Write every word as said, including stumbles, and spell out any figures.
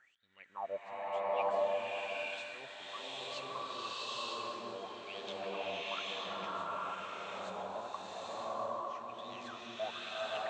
You might not have